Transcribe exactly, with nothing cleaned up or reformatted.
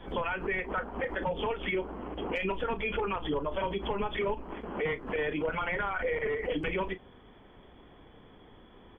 personal de, esta, de este consorcio, eh, no se nos dio información, no se nos dio información, este, de igual manera eh, el medio